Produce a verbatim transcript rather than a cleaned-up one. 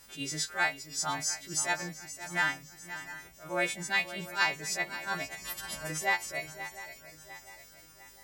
Jesus Christ, Psalms two seven nine. Revelations nineteen five, the second coming. What does that say?